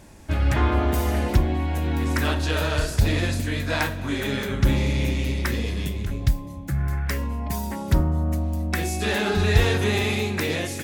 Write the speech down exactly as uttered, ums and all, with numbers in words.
It's not just history that we're reading. It's still living. It's